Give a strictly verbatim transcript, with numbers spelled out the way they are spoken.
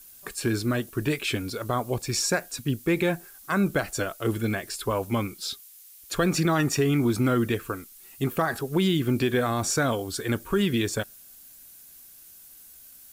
Marketers make predictions about what is set to be bigger and better over the next twelve months. twenty nineteen was no different. In fact, we even did it ourselves in a previous episode.